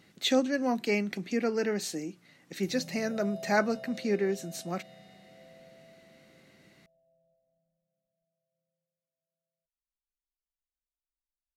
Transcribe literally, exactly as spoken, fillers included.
Children won't gain computer literacy if you just hand them tablet computers and smart